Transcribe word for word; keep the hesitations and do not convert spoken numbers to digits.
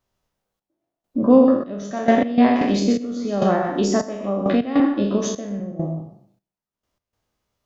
Guk Euskal Herriak instituzio bat izateko aukera ikusten dugu.